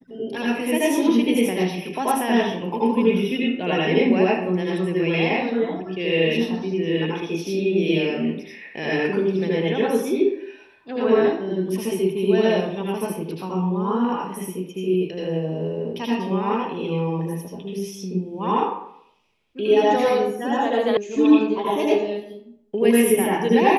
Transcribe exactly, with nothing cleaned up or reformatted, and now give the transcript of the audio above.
Alors c'est ça, sinon j'ai fait des stages. J'ai fait trois stages donc, en Corée du Sud, dans la même boîte, dans une agence de voyage, donc euh, chargée de marketing et euh, euh, community manager aussi. Ouais. Euh, donc ça c'était, ouais, la première fois c'était trois mois, après c'était euh, quatre mois et en master deux, six mois. Et après ça, ça, ça, ça, ouais, c'est ça. De base,